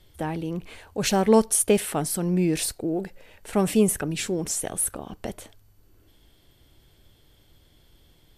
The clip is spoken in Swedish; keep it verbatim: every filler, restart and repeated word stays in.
Westerling och Charlotte Stefansson Myrskog från Finska Missionssällskapet.